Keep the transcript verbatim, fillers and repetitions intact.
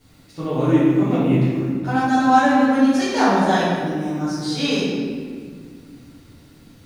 人の悪い部分が見えてくる。体の悪い部分についてはモザイクに見えますし、